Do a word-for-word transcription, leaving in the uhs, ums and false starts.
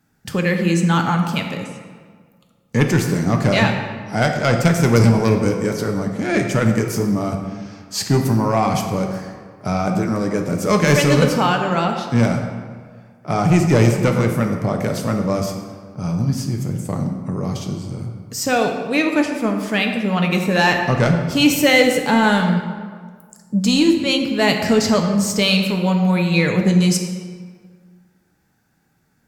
Twitter, he is not on campus. Interesting. Okay. Yeah. I, I texted with him a little bit yesterday. I'm like, hey, trying to get some uh, scoop from Arash, but I uh, didn't really get that. So, okay. Friend so of the pod, Arash. Yeah. Uh, he's yeah, he's definitely a friend of the podcast, friend of us. Uh, let me see if I find Arash's. Uh... So we have a question from Frank, if we want to get to that. Okay. He says, um, do you think that Coach Helton's staying for one more year with a new